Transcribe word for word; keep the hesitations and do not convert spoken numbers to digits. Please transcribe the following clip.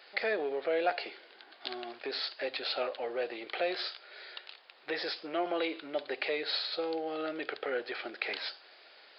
Okay, we were very lucky. Uh, these edges are already in place. This is normally not the case, so uh, let me prepare a different case.